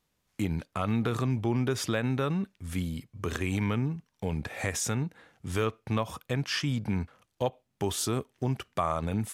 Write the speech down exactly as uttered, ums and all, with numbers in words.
In anderen Bundesländern wie Bremen und Hessen wird noch entschieden, ob Busse und Bahnen